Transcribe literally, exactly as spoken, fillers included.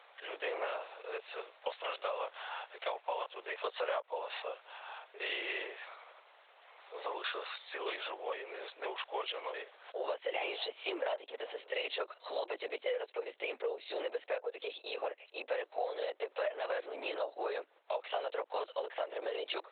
Людина постраждала, яка впала туди, поцарапалася і залишилась цілою, живою, неушкодженою. У Василя є ще сім братиків та сестричок. Хлопець обіцяє розповісти їм про всю небезпеку таких ігор і переконує тепер на верну ні ногою. Оксана Тропко, Олександр Мельничук.